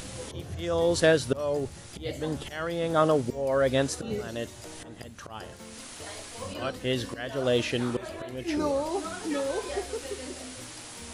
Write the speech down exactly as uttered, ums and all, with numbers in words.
He feels as though he had been carrying on a war against the planet and had triumphed. But his gratulation was premature. No, no.